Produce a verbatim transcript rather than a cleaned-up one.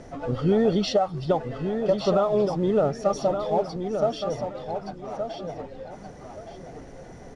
Rue Richard Vian, quatre-vingt-onze mille cinq cent trente Saint-Chéran.